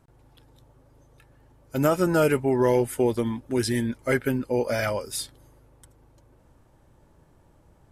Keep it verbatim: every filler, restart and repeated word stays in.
Another notable role for them was in "Open All Hours".